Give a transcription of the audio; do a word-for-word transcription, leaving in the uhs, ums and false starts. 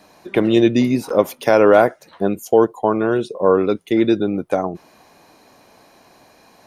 The communities of Cataract and Four Corners are located in the town.